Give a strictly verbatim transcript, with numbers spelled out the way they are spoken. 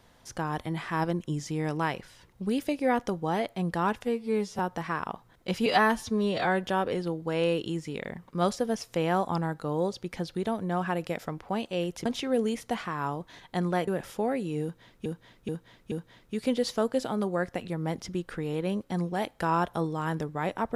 God and have an easier life. We figure out the what and God figures out the how. If you ask me, our job is way easier. Most of us fail on our goals because we don't know how to get from point A to once you release the how and let do it for you, you, you, you, you can just focus on the work that you're meant to be creating and let God align the right opportunity